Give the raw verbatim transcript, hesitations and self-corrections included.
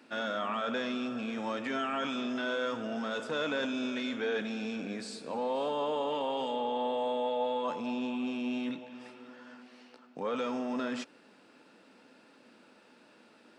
عليه وجعلناه مثلا لبني إسرائيل ولو نشاء